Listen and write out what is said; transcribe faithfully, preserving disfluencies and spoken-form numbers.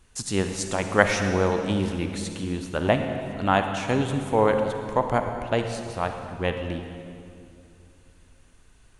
This digression will easily excuse the length, and I've chosen for it as proper a place as I could readily